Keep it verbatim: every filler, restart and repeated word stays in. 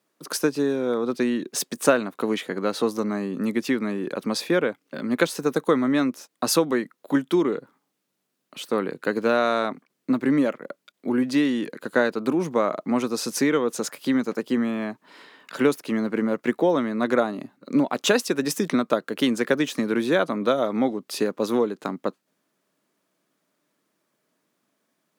Кстати, вот этой специально, в кавычках, да, созданной негативной атмосферы, мне кажется, это такой момент особой культуры, что ли, когда, например, у людей какая-то дружба может ассоциироваться с какими-то такими хлесткими, например, приколами на грани. Ну, отчасти это действительно так. Какие-нибудь закадычные друзья там, да, могут себе позволить там под